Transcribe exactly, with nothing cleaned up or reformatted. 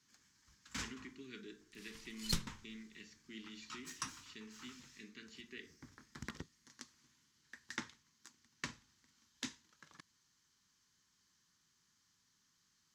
Many people have the exact same name as Gwee Li Sui, Shen Xi, and Tan Chi Taek.